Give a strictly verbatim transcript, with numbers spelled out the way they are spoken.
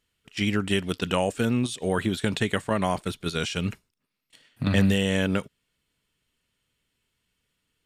Jeter did with the Dolphins, or he was going to take a front office position. Mm-hmm. And then